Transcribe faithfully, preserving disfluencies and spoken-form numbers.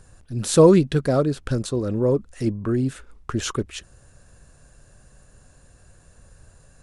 And so he took out his pencil and wrote a brief prescription.